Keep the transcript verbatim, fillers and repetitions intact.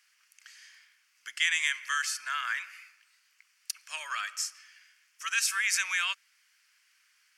Beginning in verse nine, Paul writes, "For this reason we all..."